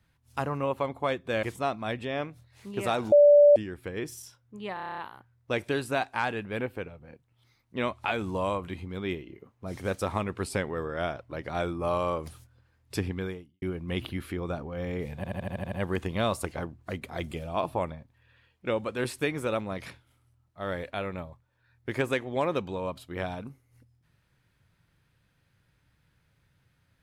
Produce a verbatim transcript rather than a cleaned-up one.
I don't know if I'm quite there. It's not my jam because yeah. I love to your face. Yeah. Like, there's that added benefit of it. You know, I love to humiliate you. Like, that's one hundred percent where we're at. Like, I love to humiliate you and make you feel that way and, and everything else. Like, I, I I get off on it. You know, but there's things that I'm like, all right, I don't know. Because, like, one of the blow-ups we had,